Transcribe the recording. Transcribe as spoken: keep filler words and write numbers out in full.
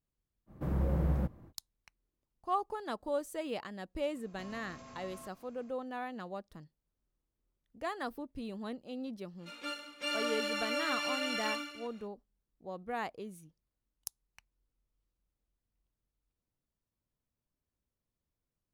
Koko na kose yɛ anapa edziban a aresafo dodow nara na wɔtɔn. Ghanafo pii hɔn enyi gye ho. Ɔyɛ edziban a ɔnda wo do wɔ ber a edzi.